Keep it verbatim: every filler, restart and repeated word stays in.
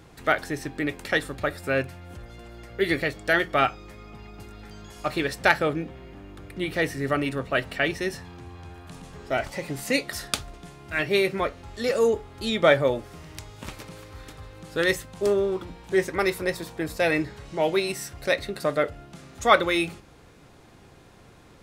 Tabaxis have been a case for play because they're original case damage, but I'll keep a stack of new cases if I need to replace cases. So that's Tekken six. And here's my little eBay haul. So this all this money from this has been selling my Wii's collection because I don't tried the Wii